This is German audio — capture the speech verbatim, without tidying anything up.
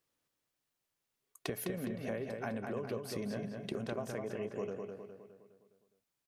Der Film enthält eine Blowjob-Szene, die unter Wasser gedreht wurde.